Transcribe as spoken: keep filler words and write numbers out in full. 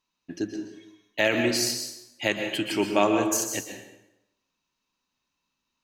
Hermes had to throw bullets at